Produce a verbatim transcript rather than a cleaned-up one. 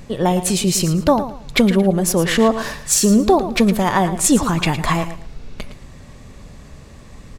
来继续行动。正如我们所说，行动正在按计划展开。